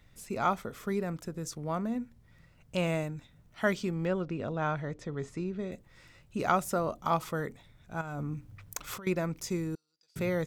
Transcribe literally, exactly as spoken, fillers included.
He offered freedom to this woman, and her humility allowed her to receive it. He also offered um, freedom to the Pharisees.